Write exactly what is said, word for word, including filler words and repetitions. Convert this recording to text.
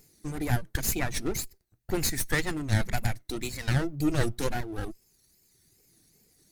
Memorial Cassià Just consisteix en una obra d'art original d'una autora wow.